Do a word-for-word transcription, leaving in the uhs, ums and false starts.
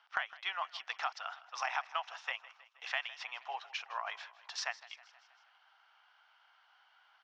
Pray, do not keep the cutter, as I have not a thing, if anything important should arrive, to send you.